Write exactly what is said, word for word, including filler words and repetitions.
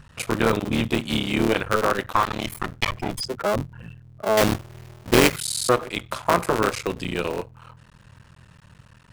we're going to leave the E U and hurt our economy for decades to come. Um, they've struck a controversial deal